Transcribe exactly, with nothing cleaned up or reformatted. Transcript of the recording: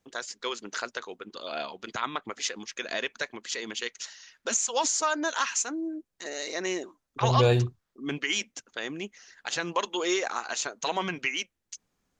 انت عايز تتجوز بنت خالتك او بنت او بنت عمك، مفيش مشكله، قريبتك مفيش اي مشاكل. بس وصى ان الاحسن آه، يعني على من الارض، بعيد. من بعيد، فاهمني؟ عشان برضو ايه، ع- عشان طالما من بعيد